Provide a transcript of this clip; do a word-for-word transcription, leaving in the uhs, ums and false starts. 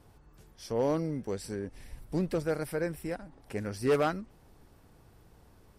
Son pues eh, puntos de referencia que nos llevan